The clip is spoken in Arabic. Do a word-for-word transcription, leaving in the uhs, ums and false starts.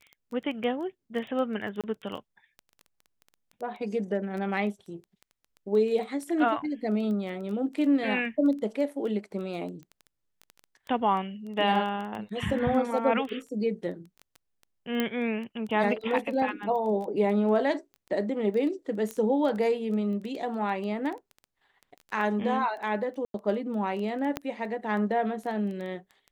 وتتجوز، ده سبب من اسباب الطلاق. صح جدا، انا معاكي. وحاسه ان في اه. حاجه كمان، يعني ممكن امم عدم التكافؤ الاجتماعي. طبعا ده يعني حاسه ان هو سبب معروف. رئيسي جدا. امم انت يعني عندك حق مثلا فعلا. اه يعني ولد تقدم لبنت، بس هو جاي من بيئه معينه، عندها امم عادات وتقاليد معينه، في حاجات عندها مثلا